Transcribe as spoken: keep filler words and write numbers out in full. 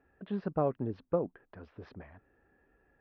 Dodges about in his boat, does this man.